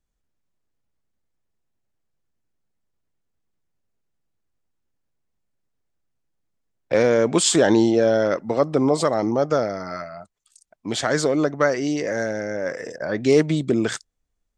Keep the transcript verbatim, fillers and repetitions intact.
آه، بص يعني آه، بغض النظر عن مدى، مش عايز اقول لك بقى ايه، آه، اعجابي